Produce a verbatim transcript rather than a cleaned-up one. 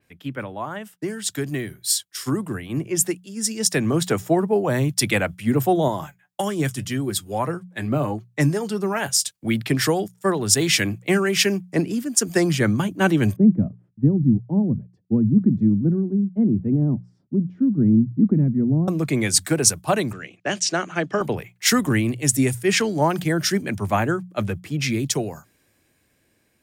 To keep it alive, there's good news. TruGreen is the easiest and most affordable way to get a beautiful lawn. All you have to do is water and mow, and they'll do the rest. Weed control, fertilization, aeration, and even some things you might not even think of. They'll do all of it, while you can do literally anything else. With TruGreen, you can have your lawn looking as good as a putting green. That's not hyperbole. TruGreen is the official lawn care treatment provider of the P G A Tour.